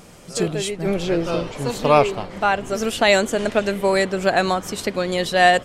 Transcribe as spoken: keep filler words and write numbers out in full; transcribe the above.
widzieliśmy. Życie. Straszne. Bardzo wzruszające, naprawdę wywołuje dużo emocji, szczególnie, że